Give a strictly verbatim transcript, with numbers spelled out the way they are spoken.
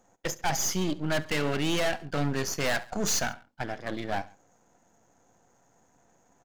es así una teoría donde se acusa a la realidad.